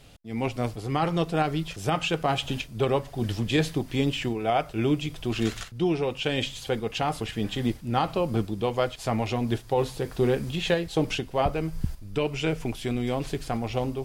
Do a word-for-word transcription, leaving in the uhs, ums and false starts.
Nie można zmarnotrawić, zaprzepaścić dorobku dwudziestu pięciu lat ludzi, którzy dużo część swego czasu poświęcili na to, by budować samorządy w Polsce, które dzisiaj są przykładem dobrze funkcjonujących samorządów